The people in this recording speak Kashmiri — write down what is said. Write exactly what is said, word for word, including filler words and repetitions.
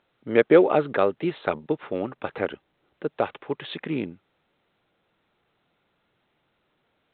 مےٚ پیوٚو از غلطی سببہٕ فون پتھر تہٕ تتھ پھُٹ سکریٖن۔